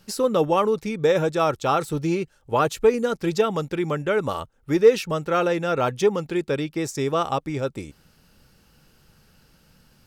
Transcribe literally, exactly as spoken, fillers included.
ઓગણીસસો નવ્વાણુંથી બે હજાર ચાર સુધી વાજપેયીના ત્રીજા મંત્રીમંડળમાં વિદેશ મંત્રાલયના રાજ્યમંત્રી તરીકે સેવા આપી હતી.